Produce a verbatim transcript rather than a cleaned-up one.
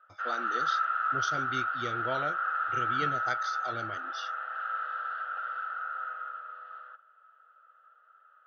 Flandes, Moçambic i Angola rebien atacs alemanys.